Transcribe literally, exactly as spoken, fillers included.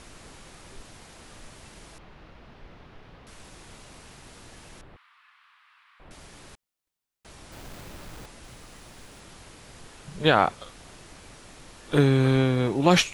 Ya eee, Ulaş